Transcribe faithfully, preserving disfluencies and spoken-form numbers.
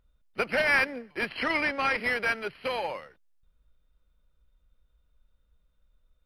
The pen is truly mightier than the sword.